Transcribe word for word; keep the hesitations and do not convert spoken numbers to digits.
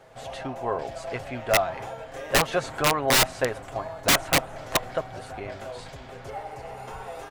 two worlds if you die. It'll just go to the last save point. That's how fucked up this game is.